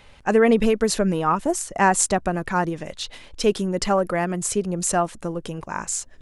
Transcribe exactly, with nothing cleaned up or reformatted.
"Are there any papers from the office?" asked Stepan Arkadyevitch, taking the telegram and seating himself at the looking-glass.